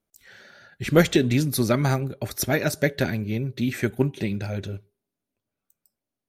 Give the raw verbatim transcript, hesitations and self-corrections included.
Ich möchte in diesem Zusammenhang auf zwei Aspekte eingehen, die ich für grundlegend halte.